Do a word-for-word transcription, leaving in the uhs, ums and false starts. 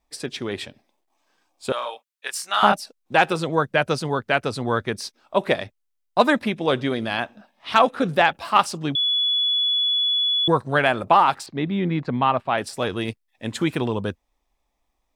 situation. So it's not, that doesn't work, that doesn't work, that doesn't work. It's, okay, other people are doing that. How could that possibly work right out of the box? Maybe you need to modify it slightly and tweak it a little bit